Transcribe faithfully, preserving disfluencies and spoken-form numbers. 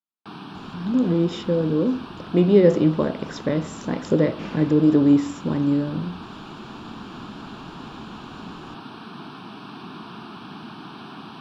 I'm not really sure though. Maybe you just import express like so that I don't need to waste one year.